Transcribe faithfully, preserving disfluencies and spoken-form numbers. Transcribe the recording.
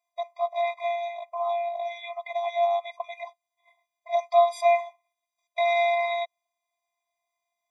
Dentro de que pues, yo no quiero allá a mi familia. Entonces, eh,